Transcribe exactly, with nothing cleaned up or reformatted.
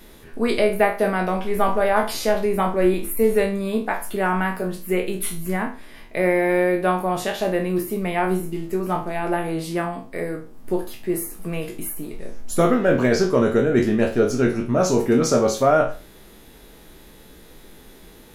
Oui, exactement. Donc, les employeurs qui cherchent des employés saisonniers, particulièrement, comme je disais, étudiants. Euh, donc, on cherche à donner aussi une meilleure visibilité aux employeurs de la région euh, pour qu'ils puissent venir ici. Là. C'est un peu le même principe qu'on a connu avec les mercredis recrutement, sauf que là, ça va se faire